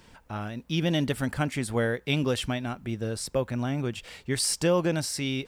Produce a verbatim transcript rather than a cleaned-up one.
Uh, and even in different countries where English might not be the spoken language, you're still going to see